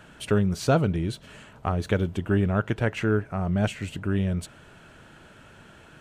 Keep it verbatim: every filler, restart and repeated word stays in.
during the seventies. Uh, he's got a degree in architecture, uh, master's degree in